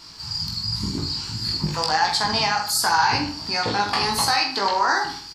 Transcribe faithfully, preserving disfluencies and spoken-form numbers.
The latch on the outside. You open up the inside door.